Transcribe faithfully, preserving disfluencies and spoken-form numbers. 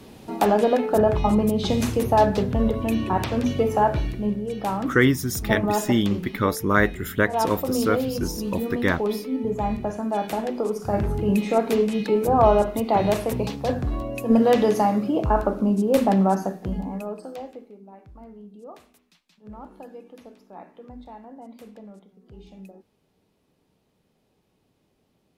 अलग अलग colour combinations के साथ, डिफरेंट डिफरेंट पैटर्न्स के साथ अपने लिए gown Traces can be seen because light reflects off the surfaces of the gaps. कोई भी डिजाइन पसंद आता है तो उसका एक स्क्रीनशॉट ले लीजिएगा और अपने टैगर से कहकर सिमिलर डिजाइन भी आप अपने लिए बनवा सकती हैं. And also guys, if you like my video, do not forget to subscribe to my channel and hit the notification bell.